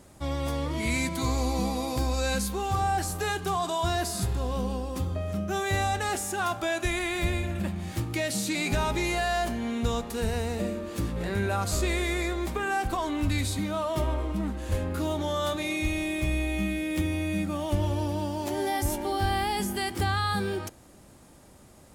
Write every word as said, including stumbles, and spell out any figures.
Y tú, después de todo esto, vienes a pedir que siga viéndote en la simple condición como amigo. Después de tanto